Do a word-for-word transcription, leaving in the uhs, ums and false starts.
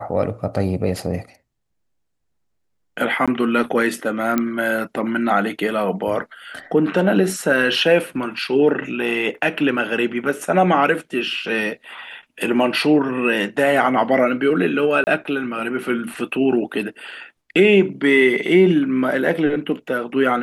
أحوالك طيبة يا صديقي. الحمد لله كويس تمام. آه، طمنا عليك، ايه الاخبار؟ كنت انا لسه شايف منشور لاكل مغربي، بس انا ما عرفتش آه، المنشور ده يعني عباره عن بيقول اللي هو الاكل المغربي في الفطور وكده. ايه ب... ايه الم... الاكل اللي انتوا بتاخدوه يعني